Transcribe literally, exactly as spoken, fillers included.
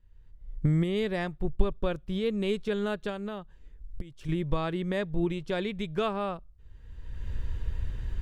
में रैंप उप्पर परतियै नेईं चलना चाह्न्नां। पिछली बारी में बुरी चाल्ली डिग्गा हा।